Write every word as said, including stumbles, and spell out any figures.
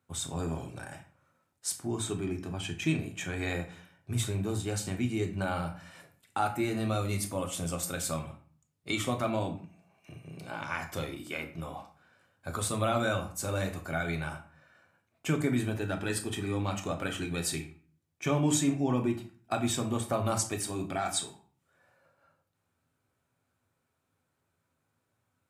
o svojvoľné. Spôsobili to vaše činy, čo je, myslím, dosť jasne vidieť na... A tie nemajú nič spoločné so stresom. Išlo tam o... Á, to je jedno. Ako som vravel, celé je to kravina. Čo keby sme teda preskočili omáčku a prešli k veci? Čo musím urobiť, aby som dostal naspäť svoju prácu?